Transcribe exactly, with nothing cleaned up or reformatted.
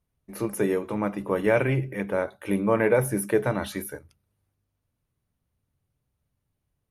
Itzultzaile automatikoa jarri eta klingoneraz hizketan hasi zen.